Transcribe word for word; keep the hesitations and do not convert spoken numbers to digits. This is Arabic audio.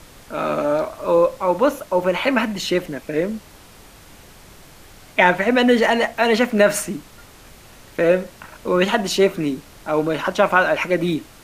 آه، او او بص، او في الحقيقه محدش شايفنا، فاهم؟ يعني في الحقيقه انا انا انا شايف نفسي، فاهم؟ ومش حد شايفني، او مش حد شايف الحاجه دي.